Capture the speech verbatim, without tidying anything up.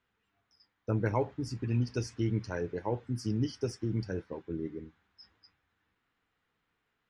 Dann behaupten Sie bitte nicht das Gegenteil, behaupten Sie nicht das Gegenteil, Frau Kollegin.